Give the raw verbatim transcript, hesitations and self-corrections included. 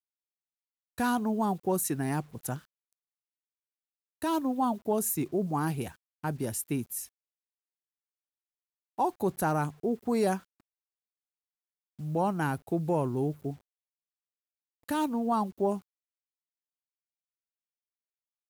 Kanụ Nwankwọ si na ya pụta. Kanụ Nwankwọ si Ụmụahịa, Abia steeti. Ọ kụtara ụkwụ ya mgbe ọ na-akụ bọọlụ ụkwụ. Kanụ Nwankwọ